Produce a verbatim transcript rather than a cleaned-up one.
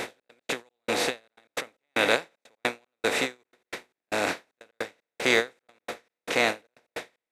Mister Roland said, I'm from Canada, so I'm one of the few uh, that are here from Canada.